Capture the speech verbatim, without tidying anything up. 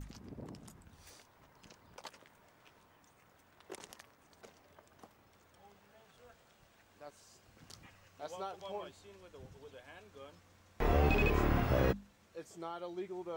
That's that's not important. With a, with a handgun. It's not illegal to